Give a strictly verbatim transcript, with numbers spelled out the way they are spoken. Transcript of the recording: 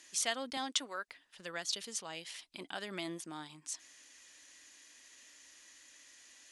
He settled down to work for the rest of his life in other men's mines.